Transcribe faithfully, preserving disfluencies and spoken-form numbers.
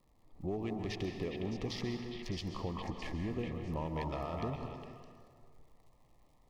Worin besteht der Unterschied zwischen Konfitüre und Marmelade?